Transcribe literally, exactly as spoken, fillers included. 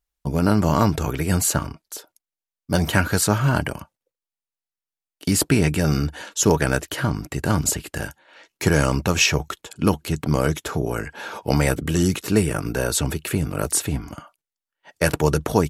Ögonen var antagligen sant. Men kanske så här då. I spegeln såg han ett kantigt ansikte, krönt av tjockt, lockigt mörkt hår och med ett blygt leende som fick kvinnor att svimma. Ett både pojk